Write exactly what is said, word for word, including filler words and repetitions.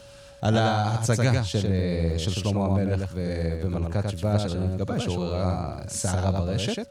על ההצגה של שלמה המלך ומלכת שבא, שאני מתגבש, שהוא ראה שערה ברשת.